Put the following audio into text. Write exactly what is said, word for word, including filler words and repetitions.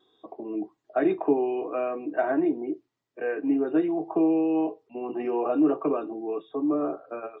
makungu ariko um, ahanini uh, nibaza yuko umuntu yohanura ko abantu bosoma uh,